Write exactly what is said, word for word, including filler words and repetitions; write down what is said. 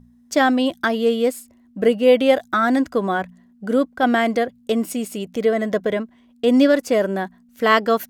ചമി ഐ.എ.എസ്, brigadier Anand Kumar, group commander എൻ.സി.സി Thiruvananthapuram എന്നിവർ ചേർന്ന് flag off